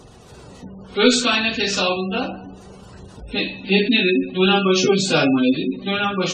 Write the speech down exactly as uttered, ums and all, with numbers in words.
Öz kaynak hesabında Fetner'in dönem başı öz sermayeli, dönem başı